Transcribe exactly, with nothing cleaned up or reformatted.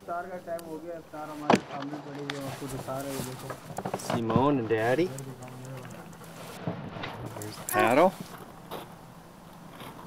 इफ्तार का टाइम हो गया, इफ्तार हमारे सामने पड़ी हुई है, आपको दिखा रहे हैं, देखो। Simone and Daddy. There's the paddle.